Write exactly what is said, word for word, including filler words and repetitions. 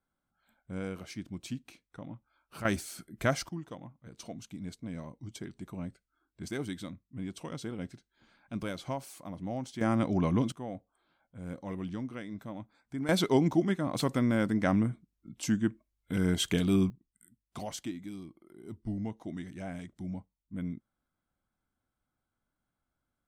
Øh, Rashid Mutik kommer. Raif Kashkul kommer, og jeg tror måske næsten, at jeg har udtalt det korrekt. Det staves ikke sådan, men jeg tror, jeg sagde det rigtigt. Andreas Hoff, Anders Morgenstjerne, Olav Lundsgaard, øh, Oliver Ljunggren kommer. Det er en masse unge komikere, og så den, øh, den gamle, tykke, øh, skaldede, gråskæggede øh, boomer-komiker. Jeg er ikke boomer, men